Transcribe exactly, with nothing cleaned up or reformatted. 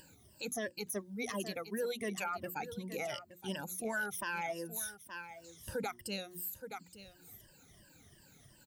It's a, it's a, re- it's I did a, a really good job if I can get, you know, four or five, four or five productive, productive